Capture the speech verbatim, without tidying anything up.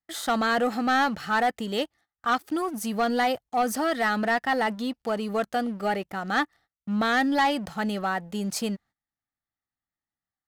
समारोहमा भारतीले आफ्नो जीवनलाई अझ राम्राका लागि परिवर्तन गरेकामा मानलाई धन्यवाद दिन्छिन्।